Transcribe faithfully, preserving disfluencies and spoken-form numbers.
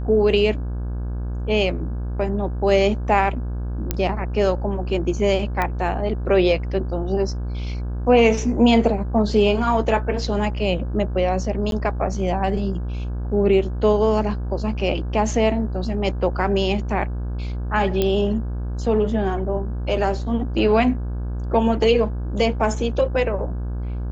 cubrir, eh, pues no puede estar, ya quedó como quien dice descartada del proyecto. Entonces, pues mientras consiguen a otra persona que me pueda hacer mi incapacidad y cubrir todas las cosas que hay que hacer, entonces me toca a mí estar allí solucionando el asunto. Y bueno, como te digo, despacito, pero